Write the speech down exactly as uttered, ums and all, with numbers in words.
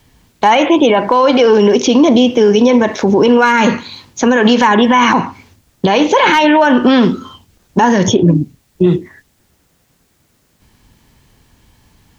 Đấy, thế thì là cô ấy từ nữ chính là đi từ cái nhân vật phục vụ bên ngoài, xong bắt đầu đi vào đi vào. Đấy, rất là hay luôn. Ừ. Bao giờ chị mình ừ.